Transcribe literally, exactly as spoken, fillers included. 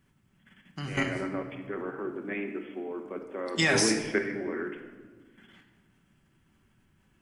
Mm-hmm. And I don't know if you've ever heard the name before, but uh, yes. Billy Saylord.